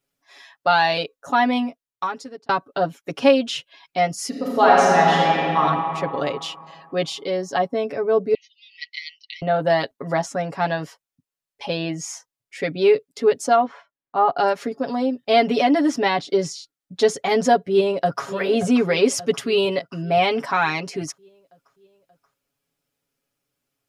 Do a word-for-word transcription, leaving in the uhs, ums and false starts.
by climbing onto the top of the cage and Superfly smashing on Triple H, which is, I think, a real beautiful moment. And I know that wrestling kind of pays tribute to itself uh, uh, frequently. And the end of this match is just ends up being a crazy race between Mankind, who's